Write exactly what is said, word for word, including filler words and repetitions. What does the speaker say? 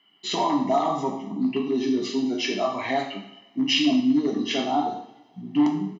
só andava em todas as direções, atirava reto, não tinha mira, não tinha nada, do